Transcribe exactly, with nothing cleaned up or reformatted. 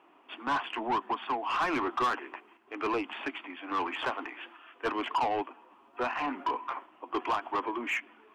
His masterwork was so highly regarded in the late sixties and early seventies that it was called the Handbook of the Black Revolution.